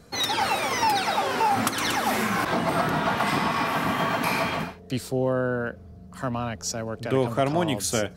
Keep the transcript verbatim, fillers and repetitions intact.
До Harmonix